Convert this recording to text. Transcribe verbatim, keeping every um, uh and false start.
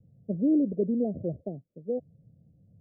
תביאו לי בגדים להחלפה. זה